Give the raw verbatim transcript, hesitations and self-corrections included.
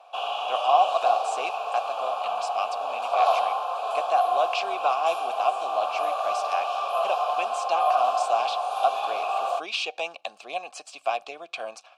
They're all about safe, ethical, and responsible manufacturing. Get that luxury vibe without the luxury price tag. Hit up quince.com slash upgrade for free shipping and three sixty-five day returns